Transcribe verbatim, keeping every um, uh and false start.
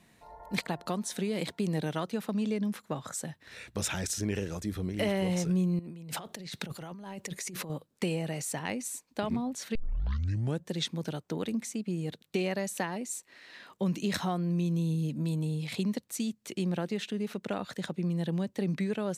Ich glaube, ganz früh. Ich bin in einer Radiofamilie aufgewachsen. Was heisst das, in einer Radiofamilie aufgewachsen? Äh, mein, mein Vater war Programmleiter von D R S eins damals. Mhm. Meine Mutter war Moderatorin bei D R S eins. Und ich habe meine, meine Kinderzeit im Radiostudio verbracht. Ich habe bei meiner Mutter im Büro ein